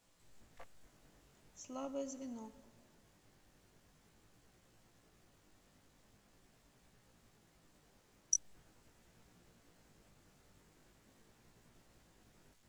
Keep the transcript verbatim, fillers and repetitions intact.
слабое звено